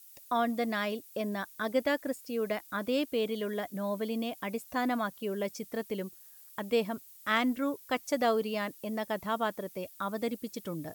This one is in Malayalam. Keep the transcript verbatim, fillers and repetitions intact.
ഓൺ ദ നൈൽ എന്ന അഗത ക്രിസ്റ്റിയുടെ അതേ പേരിലുള്ള നോവലിനെ അടിസ്ഥാനമാക്കിയുള്ള ചിത്രത്തിലും അദ്ദേഹം ആൻഡ്രൂ കച്ചദൗരിയാൻ എന്ന കഥാപാത്രത്തെ അവതരിപ്പിച്ചിട്ടുണ്ട്.